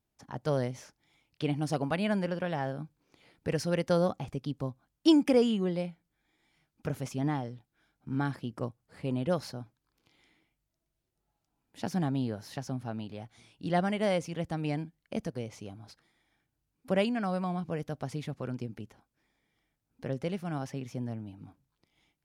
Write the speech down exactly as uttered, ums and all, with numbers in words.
a todos quienes nos acompañaron del otro lado, pero sobre todo a este equipo increíble, profesional, mágico, generoso. Ya son amigos, ya son familia. Y la manera de decirles también esto que decíamos. Por ahí no nos vemos más por estos pasillos por un tiempito, pero el teléfono va a seguir siendo el mismo.